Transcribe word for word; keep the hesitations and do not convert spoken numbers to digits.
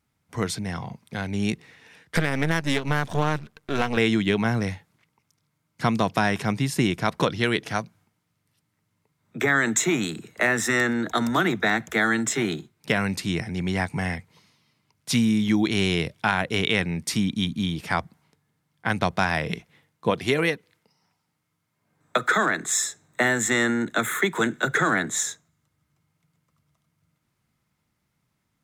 personnel อันนี้คะแนนไม่น่าจะเยอะมากเพราะว่าลังเลอยู่เยอะมากเลยคำต่อไปคำที่สี่ครับกด hear it ครับ guarantee as in a money back guarantee guarantee อันนี้ไม่ยากมาก G U A R A N T E E ครับอันต่อไปกด hear it occurrence as in a frequent occurrence